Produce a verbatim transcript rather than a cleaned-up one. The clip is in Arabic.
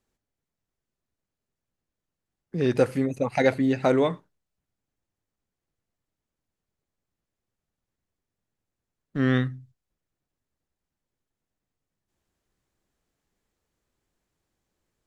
إيه، طب في مثلا حاجة فيه حلوة؟ امم.